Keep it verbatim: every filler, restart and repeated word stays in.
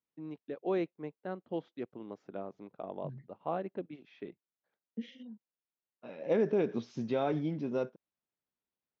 Kesinlikle o ekmekten tost yapılması lazım kahvaltıda. Harika bir şey. Evet evet, o sıcağı yiyince zaten